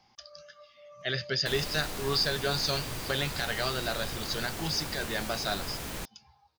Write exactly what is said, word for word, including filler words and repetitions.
El especialista Russell Johnson fue el encargado de la resolución acústica de ambas salas.